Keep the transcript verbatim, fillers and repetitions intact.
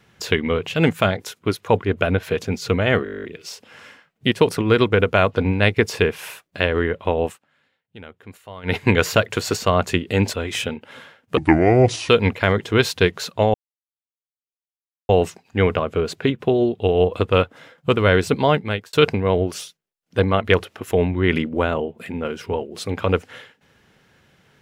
too much, and in fact was probably a benefit in some areas. You talked a little bit about the negative area of, you know, confining a sector of society into isolation, but there are certain characteristics of of neurodiverse people or other other areas that might make certain roles, they might be able to perform really well in those roles and kind of